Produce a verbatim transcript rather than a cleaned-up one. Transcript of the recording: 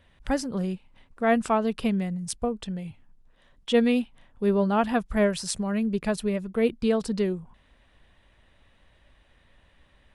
Presently, grandfather came in and spoke to me. "Jimmy, we will not have prayers this morning because we have a great deal to do."